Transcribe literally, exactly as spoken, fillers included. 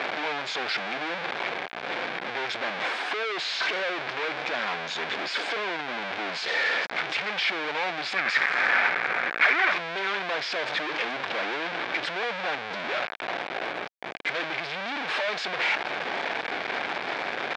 on social media, there's been full-scale breakdowns of his film and his potential and all these things. I don't marry myself to a player. It's more of an idea. Okay? Because you need to find somebody.